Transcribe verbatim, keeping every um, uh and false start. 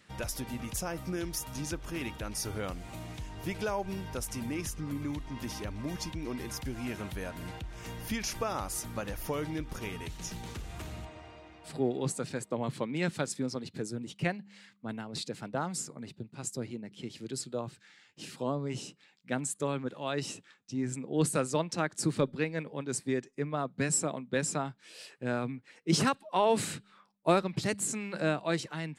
dass du dir die Zeit nimmst, diese Predigt anzuhören. Wir glauben, dass die nächsten Minuten dich ermutigen und inspirieren werden. Viel Spaß bei der folgenden Predigt. Frohe Osterfest nochmal von mir, falls wir uns noch nicht persönlich kennen. Mein Name ist Stefan Dahms und ich bin Pastor hier in der Kirche Düsseldorf. Ich freue mich ganz doll mit euch diesen Ostersonntag zu verbringen und es wird immer besser und besser. Ich habe auf euren Plätzen äh, euch einen